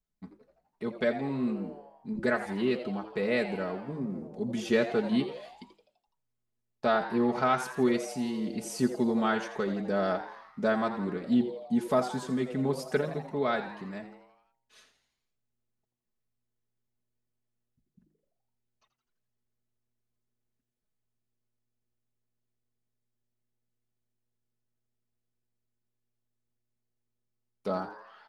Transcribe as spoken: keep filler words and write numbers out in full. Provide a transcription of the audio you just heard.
Eu pego um, um graveto, uma pedra, algum objeto ali, tá? Eu raspo esse, esse círculo mágico aí da, da armadura e, e faço isso meio que mostrando pro Arik, né? Tá.